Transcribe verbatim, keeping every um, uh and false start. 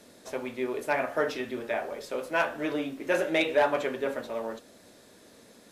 So we do, it's not going to hurt you to do it that way. So it's not really, it doesn't make that much of a difference, in other words.